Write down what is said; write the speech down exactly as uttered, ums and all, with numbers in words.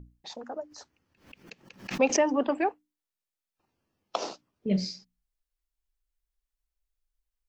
comments. Make sense, both of you? Yes.